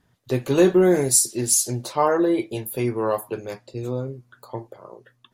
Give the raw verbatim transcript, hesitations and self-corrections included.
The equilibrium is, is entirely in favor of the methylene compound.